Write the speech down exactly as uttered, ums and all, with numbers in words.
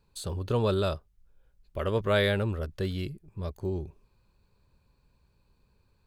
సముద్రం వల్ల పడవ ప్రయాణం రద్దయి మాకు